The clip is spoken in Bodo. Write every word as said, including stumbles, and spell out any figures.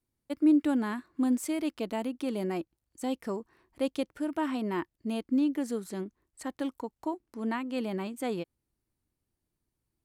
बेडमिन्टना मोनसे रेकेटारि गेलेनाय, जायखौ रेकेटफोर बाहायना नेटनि गोजौजों शाटोलक'कखौ बुना गेलेनाय जायो।